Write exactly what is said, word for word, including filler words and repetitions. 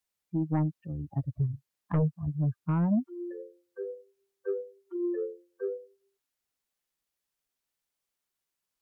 see one story at a time. I find her fun.